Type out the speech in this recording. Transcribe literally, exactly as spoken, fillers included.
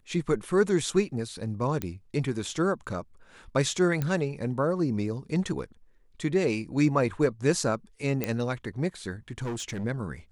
She put further sweetness and body into the stirrup cup by stirring honey and barley meal into it. Today we might whip this up in an electric mixer to toast her memory.